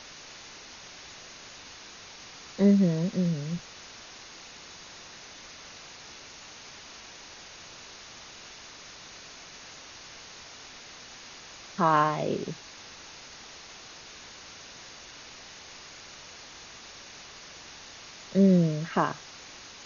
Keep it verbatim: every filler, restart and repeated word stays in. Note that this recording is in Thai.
อือฮึ อือฮึ ใช่ อืม ค่ะ